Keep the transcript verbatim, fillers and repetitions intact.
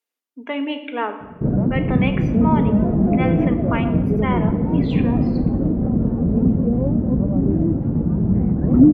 They make love, but the next morning, Nelson finds Sarah distressed.